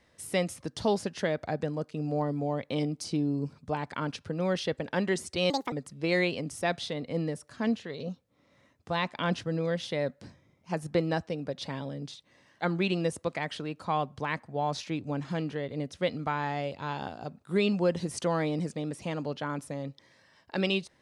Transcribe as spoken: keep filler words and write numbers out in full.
Since the Tulsa trip, I've been looking more and more into Black entrepreneurship and understanding from its very inception in this country, Black entrepreneurship has been nothing but challenged. I'm reading this book actually called Black Wall Street one hundred, and it's written by uh, a Greenwood historian. His name is Hannibal Johnson. I mean, he